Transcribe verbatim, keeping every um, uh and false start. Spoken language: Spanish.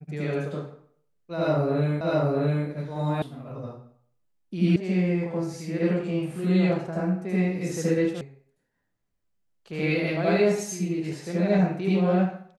sentido de esto. Claro, eh, claro, eh, es como eso, la verdad. Y que considero que influye bastante es el hecho que en varias civilizaciones antiguas